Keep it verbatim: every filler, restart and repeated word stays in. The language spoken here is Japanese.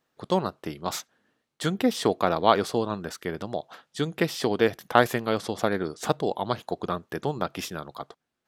ことになっています。準決勝からは予想なんですけれども、準決勝で対戦が予想される佐藤天彦九段ってどんな棋士なのかと